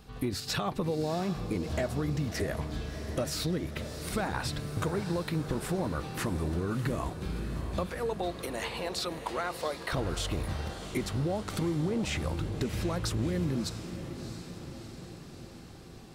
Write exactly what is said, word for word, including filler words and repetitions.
is top of the line in every detail. A sleek, fast, great-looking performer from the word go. Available in a handsome graphite color scheme, its walk-through windshield deflects wind and